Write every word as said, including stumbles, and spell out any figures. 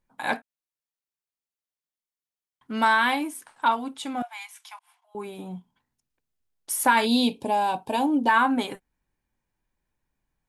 A- Mas a última vez que eu fui sair pra, pra andar mesmo,